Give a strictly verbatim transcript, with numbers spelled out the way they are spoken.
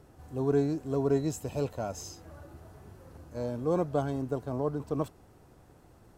la wareegista xilkaas loona baahan in dalkan loo dhinto nafta